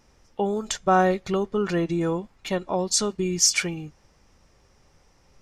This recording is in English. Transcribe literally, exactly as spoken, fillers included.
Owned by Global Radio, can also be streamed.